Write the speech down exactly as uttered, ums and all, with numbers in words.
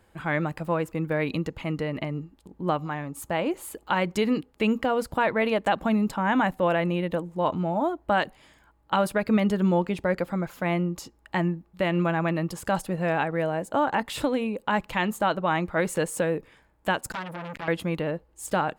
home. Like I've always been very independent and love my own space. I didn't think I was quite ready at that point in time. I thought I needed a lot more, but I was recommended a mortgage broker from a friend. And then when I went and discussed with her, I realized, oh, actually I can start the buying process. So that's kind of what encouraged me to start